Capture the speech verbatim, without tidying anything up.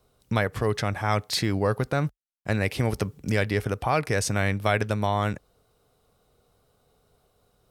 my approach on how to work with them. And I came up with the, the idea for the podcast, and I invited them on.